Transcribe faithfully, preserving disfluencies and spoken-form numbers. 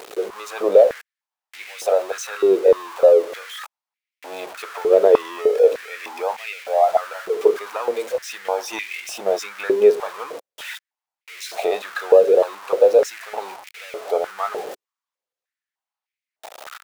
mi celular y mostrarles el, el traductor y que pongan ahí el, el idioma y me van hablando, porque es la única, si no es, si no es inglés ni español, es que yo qué voy a hacer ahí, tocas así con el traductor en mano.